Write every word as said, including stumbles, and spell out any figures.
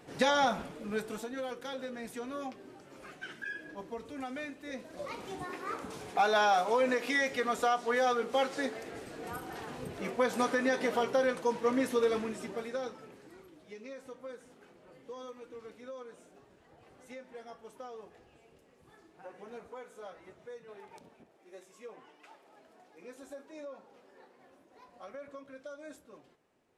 Ya nuestro señor alcalde mencionó oportunamente a la O N G que nos ha apoyado en parte, y pues no tenía que faltar el compromiso de la municipalidad, y en eso pues todos nuestros regidores siempre han apostado por poner fuerza y empeño y, y decisión. En ese sentido, al ver concretado esto,